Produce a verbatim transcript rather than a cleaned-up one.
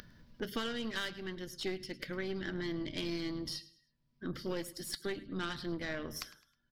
The following argument is due to Karim Amin and employs discrete martingales.